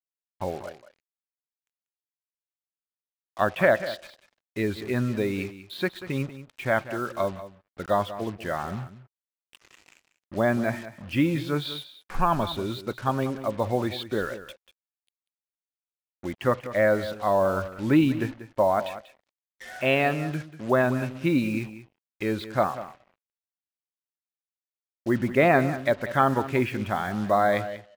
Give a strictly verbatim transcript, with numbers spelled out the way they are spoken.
holy. Our text is in the sixteenth chapter of the Gospel of John, when Jesus promises the coming of the Holy Spirit. We took as our lead thought, and when He is come. We began at the convocation time by